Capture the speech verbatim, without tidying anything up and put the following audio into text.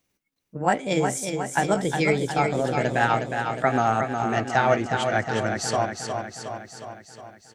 What is, what is I'd love to hear you talk a little bit about, about from a, from a mentality perspective and a soft, soft, soft, soft, soft.